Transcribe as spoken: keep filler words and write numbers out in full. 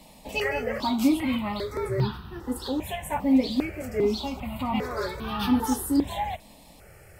By visiting relatives is also something that you can do from and it's a simple